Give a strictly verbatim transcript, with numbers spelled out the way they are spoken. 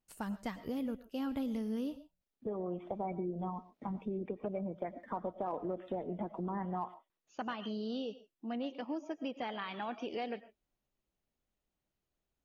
ฟังจากเอื้อยลดแก้วได้เลยโดยสบายดีเนาะทั้งที่ทุกคนได้เห็นจากข้าพเจ้าลดแก้วอินทกุมารเนาะสบายดีมื้อนี้ก็รู้สึกดีใจหลายเนาะที่เอื้อยลด